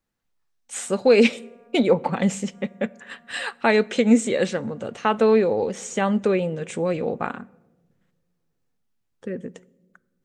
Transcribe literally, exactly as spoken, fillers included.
词汇有关系，还有拼写什么的，它都有相对应的桌游吧？对对对。